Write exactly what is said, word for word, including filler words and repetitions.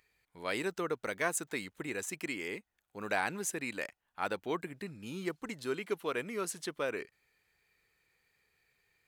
வைரத்தோட பிரகாசத்த இப்படி ரசிக்கிறியே, உன்னோட அனிவர்சரியில அத போட்டுக்கிட்டு நீ எப்படி ஜொலிக்கப் போறன்னு யோசிச்சுப் பாரு.